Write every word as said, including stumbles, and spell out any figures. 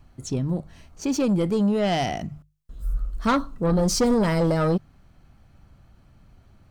节目，谢谢你的订阅。好，我们先来聊